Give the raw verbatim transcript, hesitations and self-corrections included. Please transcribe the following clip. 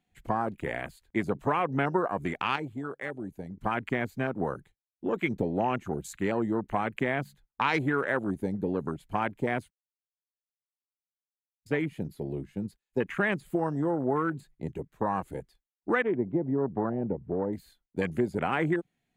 Podcast is a proud member of the I Hear Everything Podcast Network. Looking to launch or scale your podcast? I Hear Everything delivers podcast solutions that transform your words into profit. Ready to give your brand a voice? Then visit I Hear